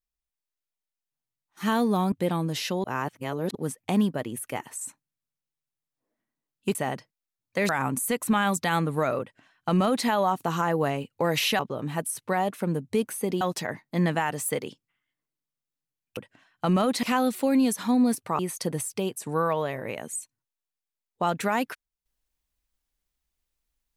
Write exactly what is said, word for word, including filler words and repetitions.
How long been on the shoulder at Gellers was anybody's guess. He said, "There's around six miles down the road, a motel off the highway or a problem had spread from the big city shelter in Nevada City. A motel California's homeless properties to the state's rural areas. While dry